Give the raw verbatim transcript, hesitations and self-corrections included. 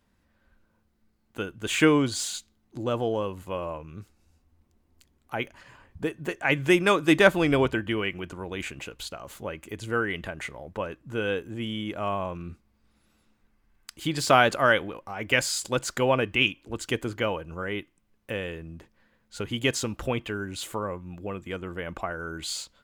the the show's level of um, I. They, they, I, they know they definitely know what they're doing with the relationship stuff. Like, it's very intentional. But the the um, he decides, all right, well, I guess let's go on a date. Let's get this going, right? And so he gets some pointers from one of the other vampires